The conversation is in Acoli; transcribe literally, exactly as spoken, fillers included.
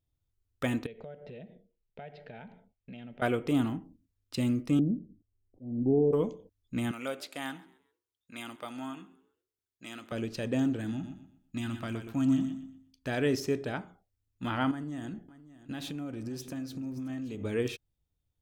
Pentekote, Paska, nino pa lutino, ceng ting, ceng guro, nino loc ken, nino pa mon, nino pa lucaden remo, nino pa lupwonye, tarehe cita, mwaka ma nyen, National Resistance Movement Liberation